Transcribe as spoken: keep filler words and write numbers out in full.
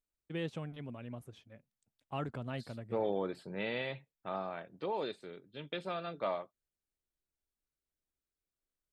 チュエーションにもなりますしね。あるかないかだけで。そうですね。はい。どうです順平さんはなんか、